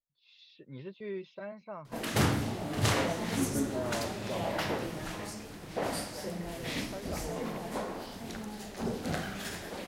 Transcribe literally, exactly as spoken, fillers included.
是你是去山上还是呃小山上？